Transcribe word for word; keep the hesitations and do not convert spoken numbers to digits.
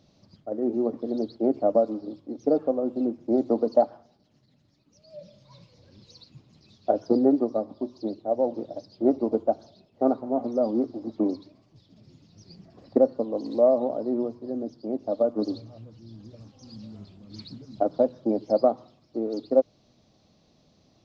عليه وسلم ke labari ne kira sallallahu alaihi wasallam ke to bata a kullun to ka ku ke sababu a ke to bata kana Allah ya ubudu kira sallallahu alaihi wasallam ke tabaduri a kace taba kira